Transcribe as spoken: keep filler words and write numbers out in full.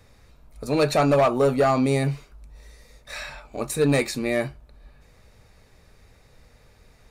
I just want to let y'all know I love y'all, man. On to the next, man.